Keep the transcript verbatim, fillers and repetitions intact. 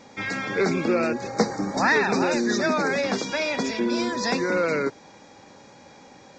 Isn't that? Wow, isn't that, that sure is fancy music. Yeah.